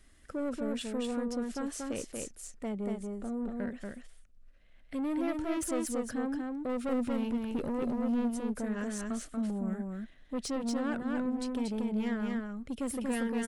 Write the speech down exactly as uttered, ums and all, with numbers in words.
Clovers for want of phosphates, that is, bone earth. And in and their places will come overbank the old weeds and grass off the moor, which have not room to get in now, because the ground is